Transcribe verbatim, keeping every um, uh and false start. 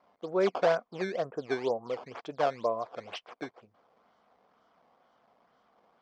The waiter re-entered the room as Mister Dunbar finished speaking.